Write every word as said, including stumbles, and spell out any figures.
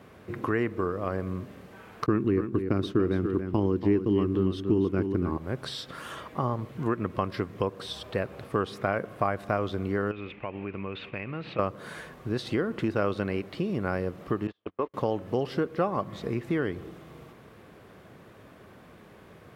Graeber. I'm currently a professor of anthropology at the London School of Economics. Um, written a bunch of books. Debt, the first th- five thousand years is probably the most famous. Uh, this year, two thousand eighteen, I have produced a book called Bullshit Jobs, A Theory.